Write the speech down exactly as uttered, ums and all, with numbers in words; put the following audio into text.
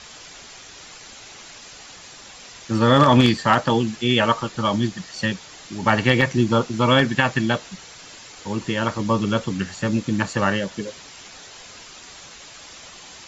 زراير قميص، فقعدت اقول ايه علاقه القميص بالحساب. وبعد كده جات لي زر- زراير بتاعه اللابتوب، فقلت ايه علاقه برضه اللابتوب بالحساب، ممكن نحسب عليه او كده.